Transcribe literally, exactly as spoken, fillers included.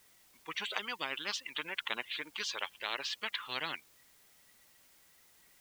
بہٕ چھُس امہِ وایرلیس انٹرنیٹ کنیکشن کِس رفتارس پٮ۪ٹھ حٲران۔